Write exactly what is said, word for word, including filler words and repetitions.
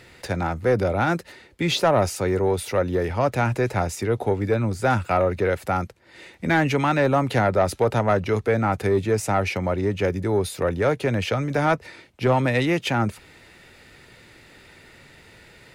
متنوع دارند، بیشتر از سایر استرالیایی ها تحت تاثیر کووید نوزده قرار گرفتند. این انجمن اعلام کرده است با توجه به نتایج سرشماری جدید استرالیا که نشان می‌دهد جامعه چند